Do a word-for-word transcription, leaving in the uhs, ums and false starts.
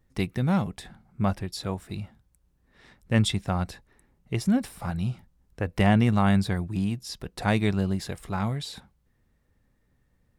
"Dig them out," muttered Sophie. Then she thought, "Isn't it funny that dandelions are weeds but tiger lilies are flowers?"